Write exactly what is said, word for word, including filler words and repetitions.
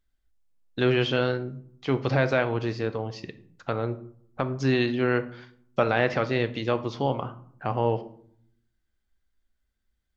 留学生就不太在乎这些东西，可能他们自己就是本来条件也比较不错嘛，然后